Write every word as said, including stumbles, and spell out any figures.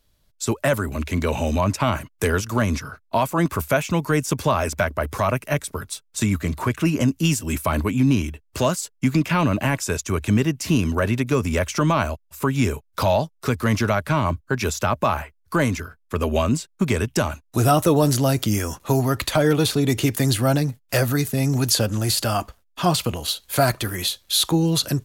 so everyone can go home on time. There's Grainger, offering professional-grade supplies backed by product experts, so you can quickly and easily find what you need. Plus, you can count on access to a committed team ready to go the extra mile for you. Call, click Grainger dot com, or just stop by. Grainger, for the ones who get it done. Without the ones like you, who work tirelessly to keep things running, everything would suddenly stop. Hospitals, factories, schools, and